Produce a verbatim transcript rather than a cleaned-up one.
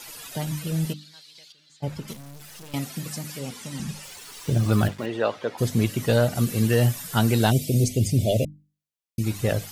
Da empfehlen wir immer wieder gegenseitig Klienten bzw. Klientinnen. Genau, weil manchmal ist ja auch der Kosmetiker am Ende angelangt und muss dann zum Haare umgekehrt.